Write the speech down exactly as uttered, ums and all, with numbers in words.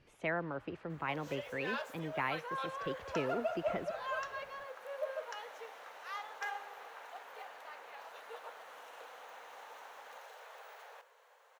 Sarah Murphy from Vinyl Bakery. And you guys, this is take two because